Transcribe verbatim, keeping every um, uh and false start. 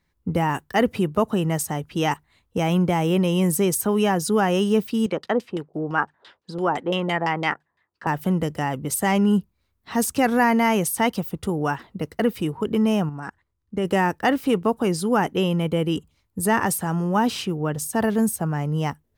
da ƙarfe bakwai na safiya, yayin da yanayin zai sauya zuwa yayyafi da ƙarfe goma zuwa ɗaya na rana, kafin daga bisani hasken rana ya sake fitowa da ƙarfe huɗu na yamma. Daga ƙarfe bakwai zuwa ɗaya na dare, za a samu washewar sararin samaniya.